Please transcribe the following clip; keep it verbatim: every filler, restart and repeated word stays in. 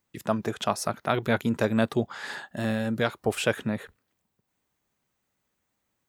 i w tamtych czasach, tak? Brak internetu, brak powszechnych